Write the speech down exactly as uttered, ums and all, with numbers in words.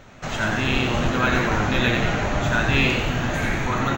शादी होने के बाद जब उठने लगी, शादी